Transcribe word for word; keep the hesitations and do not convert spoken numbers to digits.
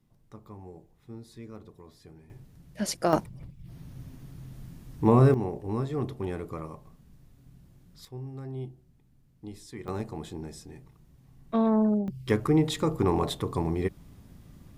たかも噴水があるところっすよね。確か。まあでも同じようなとこにあるからそんなに日数いらないかもしれないですね。ああ、逆に近くの街とかも見れる。